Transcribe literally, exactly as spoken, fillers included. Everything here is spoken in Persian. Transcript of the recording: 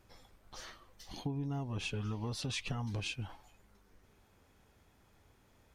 خوبی نباشه، لباسش کم باشه.